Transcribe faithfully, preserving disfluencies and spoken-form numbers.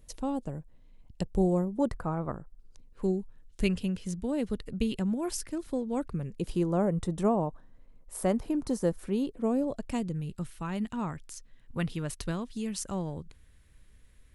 his father, a poor woodcarver, who, thinking his boy would be a more skillful workman if he learned to draw, sent him to the Free Royal Academy of Fine Arts when he was twelve years old.